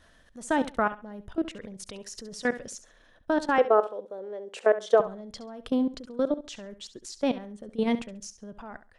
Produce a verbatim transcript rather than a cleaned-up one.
The sight brought my poacher instincts to the surface, but I bottled them and trudged on until I came to the little church that stands at the entrance to the park.